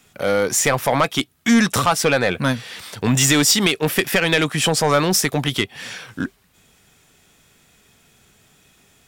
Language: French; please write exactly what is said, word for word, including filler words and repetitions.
Euh, c'est un format qui est ultra solennel. Ouais. On me disait aussi, mais on fait faire une allocution sans annonce, c'est compliqué. Le...